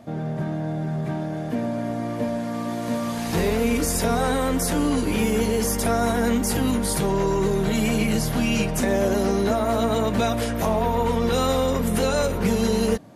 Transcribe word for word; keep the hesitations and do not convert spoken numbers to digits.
Days turn to years, turn to stories we tell about all of the good.